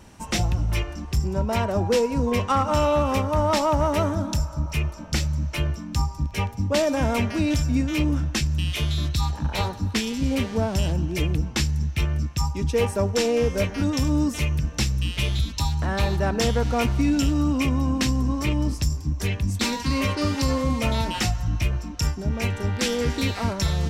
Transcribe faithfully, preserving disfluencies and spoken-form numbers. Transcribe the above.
No matter where you are, when I'm with you, I feel brand new. You chase away the blues, and I'm never confused. Sweet little woman, no matter where you are.